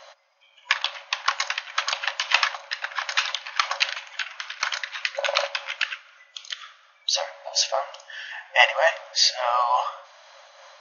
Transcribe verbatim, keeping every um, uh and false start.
Sorry, that was fun. Anyway, so